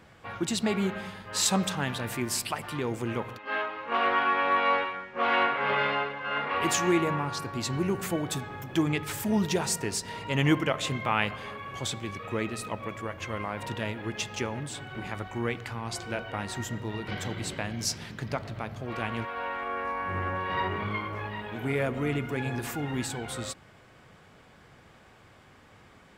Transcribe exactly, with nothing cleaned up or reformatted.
which is maybe sometimes I feel slightly overlooked. It's really a masterpiece, and we look forward to doing it full justice in a new production by possibly the greatest opera director alive today, Richard Jones. We have a great cast led by Susan Bullock and Toby Spence, conducted by Paul Daniel. We are really bringing the full resources